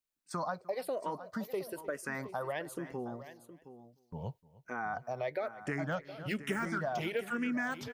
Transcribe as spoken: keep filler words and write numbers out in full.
So I, I guess I'll, I'll preface this by saying I ran some pools, uh, and I got data. You gathered data, data for me, Matt?